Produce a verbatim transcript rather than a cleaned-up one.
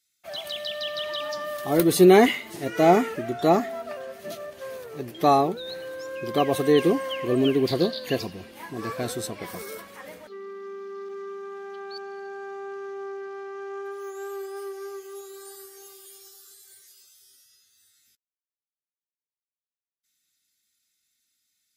আৰু বেছি নাই, এটা দুটা দুটা দুটা পাছতে এইটো গোলমুলিটো গুঠাটো শেষ হ'ব। মই দেখাই আছোঁ চাওক।